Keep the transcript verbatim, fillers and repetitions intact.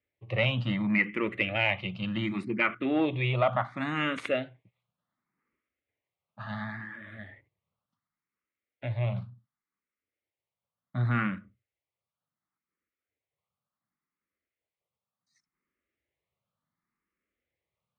o trem, que, o metrô que tem lá, que, que liga os lugares todos, e ir lá pra França. Ah, aham, aham.